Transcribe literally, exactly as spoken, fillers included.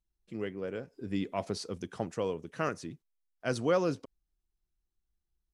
regulator, the Office of the Comptroller of the Currency, as well as